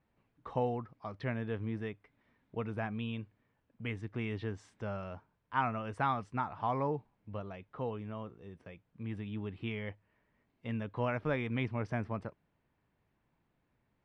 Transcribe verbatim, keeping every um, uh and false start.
cold alternative music. What does that mean? Basically, it's just uh, I don't know. It sounds not hollow, but like cold. You know, it's like music you would hear in the cold. I feel like it makes more sense once.